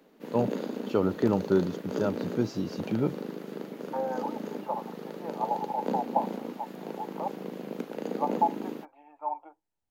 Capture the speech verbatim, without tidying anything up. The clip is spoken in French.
Sur lequel on peut discuter un petit peu si, si tu veux. Euh, oui, bien sûr, avec plaisir. Alors, quand on parle de santé mentale, la santé se divise en deux.